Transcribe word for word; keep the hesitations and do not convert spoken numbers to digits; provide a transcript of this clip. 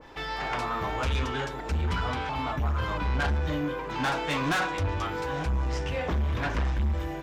Uh, where you live, where you come from, I want to know nothing, nothing, nothing. You understand? I'm scared. Nothing.